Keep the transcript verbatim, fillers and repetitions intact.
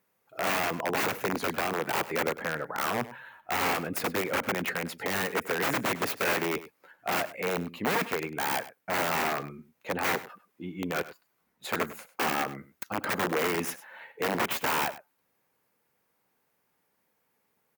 Um, a lot of things are done without the other parent around. Um, and so being open and transparent, if there is a big disparity uh, in communicating that, um, can help, you know, sort of um, uncover ways in which that